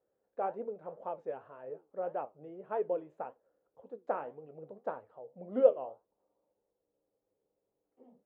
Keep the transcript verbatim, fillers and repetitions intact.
การที่มึงทำความเสียหายระดับนี้ให้บริษัทเขาจะจ่ายมึงหรือมึงต้องจ่ายเขามึงเลือกเอา